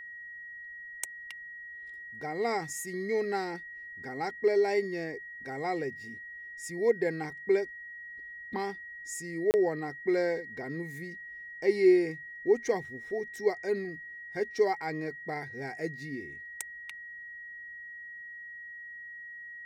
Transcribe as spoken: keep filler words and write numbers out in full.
Gala si nyo na galakplẽlae nye gala le dzi si woɖena kple kpã si wowɔna kple ganuvi eye wotsɔa ʋuƒo tua enu hetsɔa aŋekpa hea edzii.